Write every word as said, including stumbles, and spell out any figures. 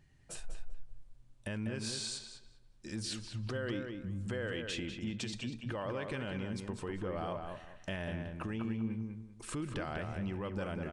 And this is very, very cheap. You just eat garlic and onions before you go out, and green food dye, and you rub that on your